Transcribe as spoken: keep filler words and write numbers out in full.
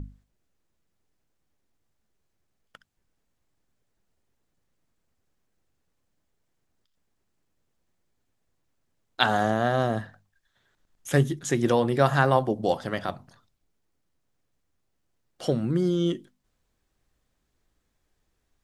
อ่าเซกิเซกิโรนี่ก็ห้ารอบบวกบวกใช่ไหมครับผมมี